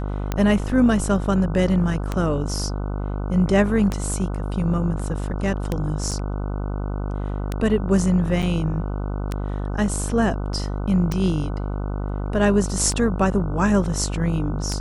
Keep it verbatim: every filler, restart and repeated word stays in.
and I threw myself on the bed in my clothes, endeavoring to seek a few moments of forgetfulness. But it was in vain. I slept, indeed, but I was disturbed by the wildest dreams.